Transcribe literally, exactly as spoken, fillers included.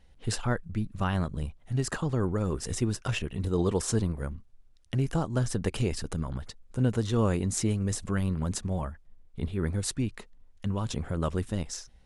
His heart beat violently, and his color rose as he was ushered into the little sitting room, and he thought less of the case at the moment than of the joy in seeing Miss Vrain once more, in hearing her speak, and watching her lovely face.